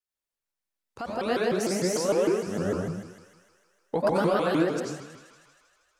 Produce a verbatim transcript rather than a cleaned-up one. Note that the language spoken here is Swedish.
Och